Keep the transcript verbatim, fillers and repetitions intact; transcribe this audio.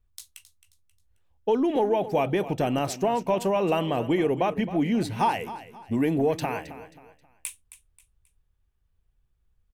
Olumo Rock for Abeokuta na strong cultural landmark where Yoruba people use high during wartime.